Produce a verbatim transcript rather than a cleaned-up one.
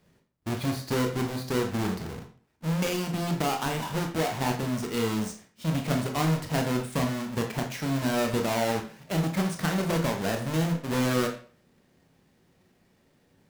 Would you still, would you still be into it? Maybe, but I hope what happens is he becomes untethered from the Katrina of it all and becomes kind of like a Revenant, where